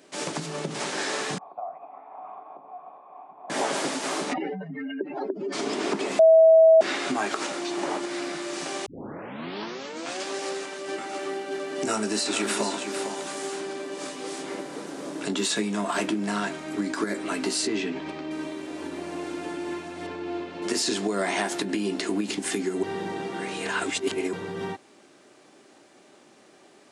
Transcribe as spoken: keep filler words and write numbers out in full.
Michael. None of this is your fault. And just so you know, I do not regret my decision. This is where I have to be until we can figure out how